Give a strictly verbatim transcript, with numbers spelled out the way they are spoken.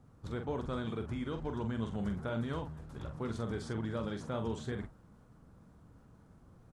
Reportan el retiro, por lo menos momentáneo, de la Fuerza de Seguridad del Estado cerca